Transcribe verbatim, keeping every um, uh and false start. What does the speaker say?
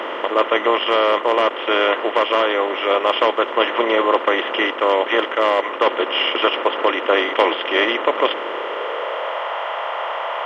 Dlatego, że Polacy uważają, że nasza obecność w Unii Europejskiej to wielka zdobycz Rzeczpospolitej Polskiej i po prostu